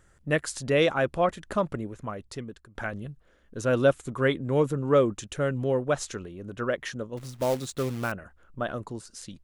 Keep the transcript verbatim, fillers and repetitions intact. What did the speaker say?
Next day I parted company with my timid companion, as I left the great northern road to turn more westerly in the direction of Osbaldistone Manor, my uncle's seat.